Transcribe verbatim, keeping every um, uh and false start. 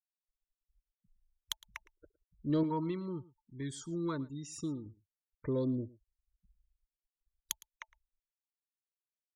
Nyonggomimu besuan disin klonu.